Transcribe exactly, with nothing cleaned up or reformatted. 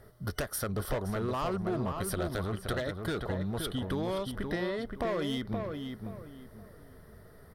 The Text and the Form è l'album, questa è la title track con Mosquito ospite, poi